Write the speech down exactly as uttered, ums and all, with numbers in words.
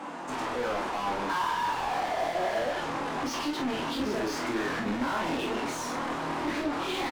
Uh, excuse me. This is nice.